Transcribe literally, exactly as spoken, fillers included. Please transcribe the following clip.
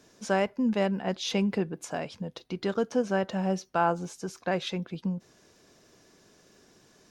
Seiten werden als Schenkel bezeichnet, die dritte Seite heißt Basis des gleichschenkligen